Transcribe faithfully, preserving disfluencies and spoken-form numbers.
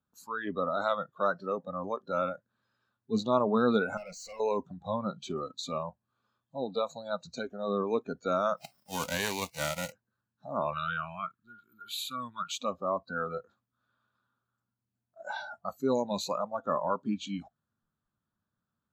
free, but I haven't cracked it open or looked at it. Was not aware that it had a solo component to it, so I'll definitely have to take another look at that, or a look at it. I don't know, y'all. There's so much stuff out there that I feel almost like I'm like an R P G